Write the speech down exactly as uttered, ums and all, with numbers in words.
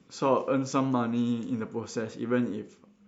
sort of earn some money in the process even if